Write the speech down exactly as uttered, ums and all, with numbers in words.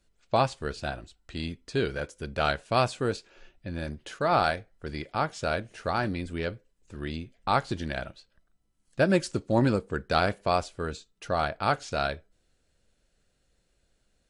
phosphorus atoms, P two. That's the diphosphorus. And then tri, for the oxide, tri means we have three oxygen atoms. That makes the formula for diphosphorus trioxide